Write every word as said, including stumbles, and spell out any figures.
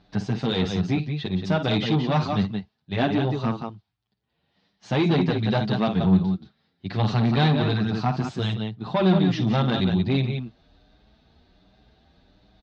בית הספר היסודי שנמצא ביישוב רחמה, ליד ירוחם. סעידה היא תלמידה טובה מאוד. היא כבר חגגה עם הולדת אחת עשרה, בכל יום היא משובה מהלימודים.